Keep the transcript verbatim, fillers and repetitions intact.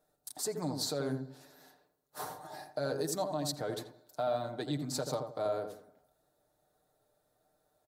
Signals, so uh, it's not nice code, uh, but you can set up uh,